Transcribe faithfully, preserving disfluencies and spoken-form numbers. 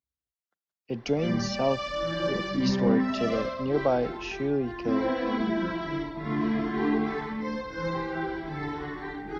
It drains southeastward to the nearby Schuylkill.